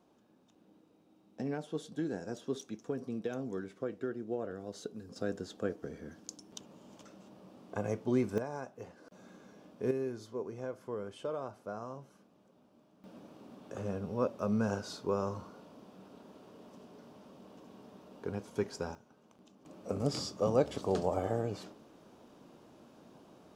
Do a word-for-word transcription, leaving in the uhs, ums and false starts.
And you're not supposed to do that. That's supposed to be pointing downward. There's probably dirty water all sitting inside this pipe right here. And I believe that is what we have for a shutoff valve. And what a mess. Well, gonna have to fix that. And this electrical wire is